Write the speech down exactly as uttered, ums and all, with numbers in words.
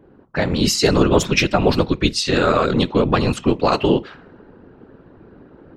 комиссия, но в любом случае там можно купить некую абонентскую плату.